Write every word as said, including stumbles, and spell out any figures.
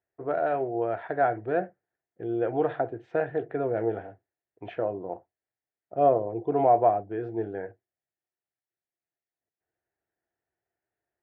بقى وحاجة عاجباه، الأمور هتتسهّل كده ويعملها إن شاء الله. آه، ونكونوا مع بعض بإذن الله.